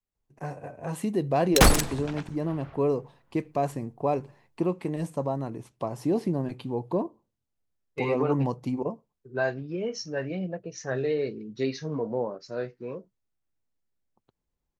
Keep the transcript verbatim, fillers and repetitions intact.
a- a- así de varias, ¿no? Que realmente ya no me acuerdo qué pasa en cuál. Creo que en esta van al espacio, si no me equivoco, por Eh, bueno, algún es- motivo. la diez la diez es la que sale Jason Momoa, ¿sabes quién?